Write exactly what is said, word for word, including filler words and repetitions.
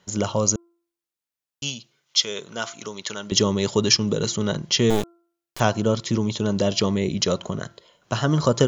از لحاظ چه نفعی رو میتونن به جامعه خودشون برسونن، چه تغییراتی رو میتونن در جامعه ایجاد کنن. به همین خاطر